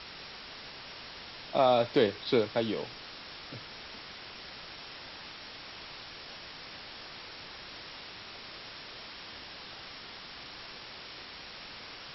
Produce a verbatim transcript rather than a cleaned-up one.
啊，对，是它有。